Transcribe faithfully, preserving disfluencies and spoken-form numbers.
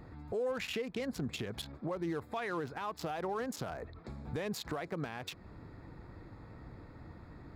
Or shake in some chips, whether your fire is outside or inside. Then strike a match